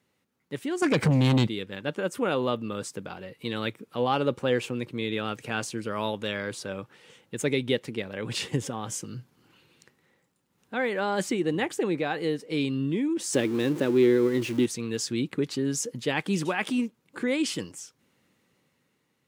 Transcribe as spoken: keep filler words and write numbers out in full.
it feels like a community event. That, that's what I love most about it. You know, like a lot of the players from the community, a lot of the casters are all there. So it's like a get together, which is awesome. All right, uh, let's see. The next thing we got is a new segment that we're, we're introducing this week, which is Jackie's Wacky Creations.